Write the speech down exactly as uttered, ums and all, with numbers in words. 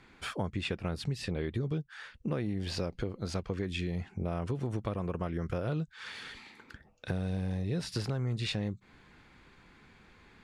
w opisie transmisji na YouTube, no i w zapowiedzi na w w w kropka paranormalium kropka p l. Jest z nami dzisiaj